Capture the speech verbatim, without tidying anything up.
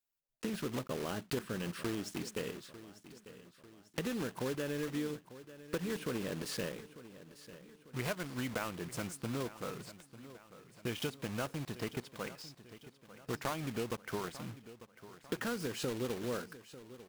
things would look a lot different in Freeze these days. I didn't record that interview, but here's what he had to say. We haven't rebounded since the mill closed. There's just been nothing to take its place. We're trying to build up tourism. Because there's so little work,